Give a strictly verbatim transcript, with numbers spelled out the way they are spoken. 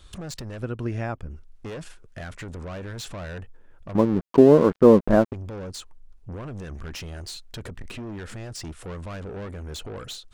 must inevitably happen if, after the rider has fired, among the score or so of passing bullets, one of them, perchance, took a peculiar fancy for a vital organ of his horse.